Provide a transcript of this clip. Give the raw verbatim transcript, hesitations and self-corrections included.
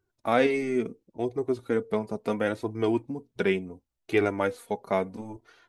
Aí, a última coisa que eu queria perguntar também era sobre o meu último treino, que ele é mais focado.